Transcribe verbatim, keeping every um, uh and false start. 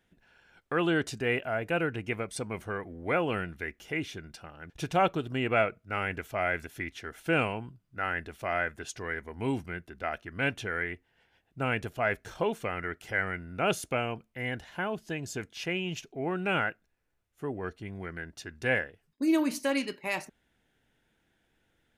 Earlier today, I got her to give up some of her well-earned vacation time to talk with me about nine to five, the feature film, nine to five, the story of a movement, the documentary, nine to five co-founder Karen Nussbaum, and how things have changed or not for working women today. Well, you know, we study the past.